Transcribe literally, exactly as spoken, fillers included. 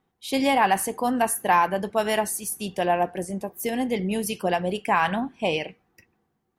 Sceglierà la seconda strada dopo aver assistito alla rappresentazione del musical americano "Hair".